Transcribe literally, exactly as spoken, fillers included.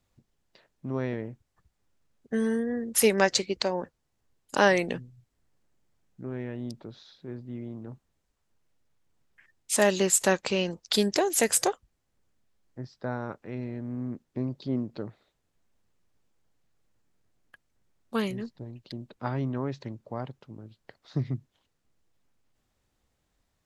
Nueve. Mm, sí, más chiquito aún. Ay, no. Mm, Nueve añitos, es divino. Sale está que en quinto, sexto. Está en, en quinto. Bueno, Está en quinto. Ay, no, está en cuarto, marica.